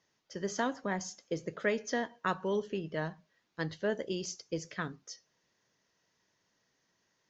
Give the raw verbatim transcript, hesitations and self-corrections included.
To the southwest is the crater Abulfeda, and further east is Kant.